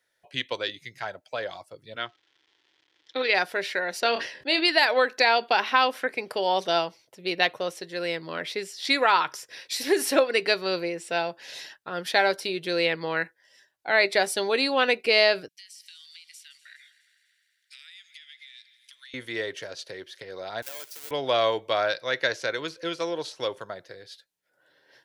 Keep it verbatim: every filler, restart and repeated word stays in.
people that you can kind of play off of, you know? Oh, yeah, for sure. So maybe that worked out, but how freaking cool, though, to be that close to Julianne Moore. She's She rocks. She's in so many good movies. So um, shout out to you, Julianne Moore. All right, Justin, what do you want to give this film May December? I am giving it three V H S tapes, Kayla. I know it's a little low, but like I said, it was it was a little slow for my taste.